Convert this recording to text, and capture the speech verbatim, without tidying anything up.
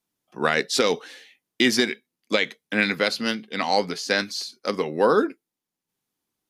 right? So is it like an investment in all the sense of the word?